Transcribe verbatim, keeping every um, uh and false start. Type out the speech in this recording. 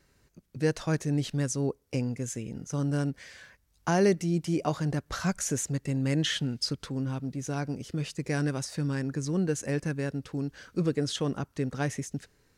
wird heute nicht mehr so eng gesehen, sondern alle die, die auch in der Praxis mit den Menschen zu tun haben, die sagen, ich möchte gerne was für mein gesundes Älterwerden tun, übrigens schon ab dem dreißigsten